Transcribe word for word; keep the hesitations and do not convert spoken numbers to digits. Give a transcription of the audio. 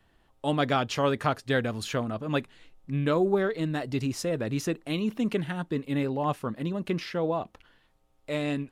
oh my God, Charlie Cox Daredevil's showing up. I'm like, nowhere in that did he say that. He said anything can happen in a law firm. Anyone can show up. And